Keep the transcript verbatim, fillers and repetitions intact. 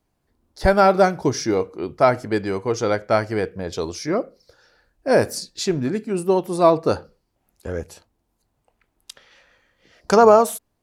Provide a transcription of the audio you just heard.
kenardan koşuyor, takip ediyor, koşarak takip etmeye çalışıyor. Evet, şimdilik yüzde otuz altı. Evet. Clubhouse